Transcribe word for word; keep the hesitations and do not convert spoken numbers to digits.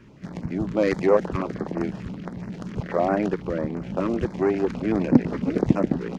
You've made your contribution, trying to bring some degree of unity to the country